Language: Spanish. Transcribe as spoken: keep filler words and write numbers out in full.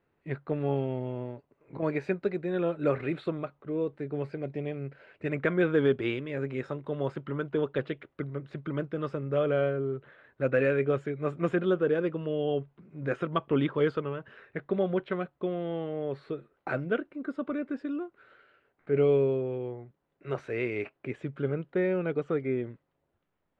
Y es como, como que siento que tiene lo- los riffs son más crudos, te- como se mantienen, tienen cambios de B P M, así que son como simplemente vos caché que prim- simplemente no se han dado la, la tarea de cosas, no, no sería la tarea de como de hacer más prolijo eso nomás. Es como mucho más como su- under, que incluso podrías decirlo, pero no sé, es que simplemente una cosa que